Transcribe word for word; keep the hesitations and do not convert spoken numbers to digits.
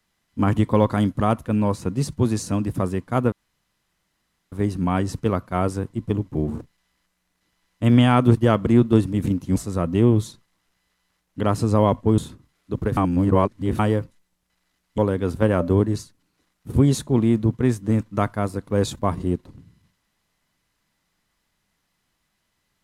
mas de colocar em prática nossa disposição de fazer cada vez mais pela casa e pelo povo. Em meados de abril de dois mil e vinte e um, graças a Deus, graças ao apoio do prefeito de Maia, colegas vereadores, fui escolhido o presidente da Casa Clécio Barreto.